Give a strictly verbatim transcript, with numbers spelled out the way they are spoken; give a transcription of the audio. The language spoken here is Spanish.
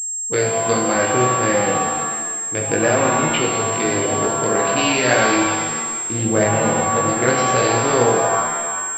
Pues con los maestros me, me peleaba mucho porque los corregía y, y bueno, también gracias a eso